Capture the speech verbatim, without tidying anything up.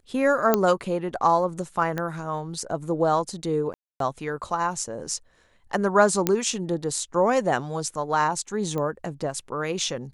Here are located all of the finer homes of the well-to-do and wealthier classes, and the resolution to destroy them was the last resort of desperation.